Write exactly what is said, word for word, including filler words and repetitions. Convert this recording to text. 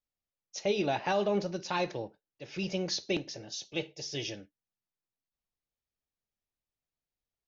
Taylor held onto the title, defeating Spinks in a split decision.